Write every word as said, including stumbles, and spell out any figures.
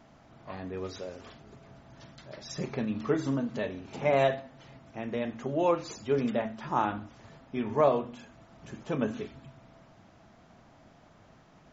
and there was a, a second imprisonment that he had, and then towards, during that time, he wrote to Timothy.